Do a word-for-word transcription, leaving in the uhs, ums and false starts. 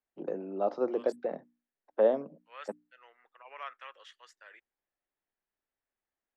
اللقطات اللي كانت وأصلًا ب فاهم؟ كانت وأصلًا هم كانوا عبارة عن تلات أشخاص تقريبًا.